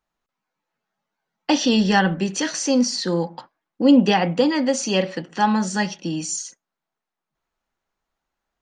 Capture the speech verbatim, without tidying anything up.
Ad ak-yeg Rebbi tixsi n ssuq, win d-iɛeddan ad as-yerfed tamaẓagt-is.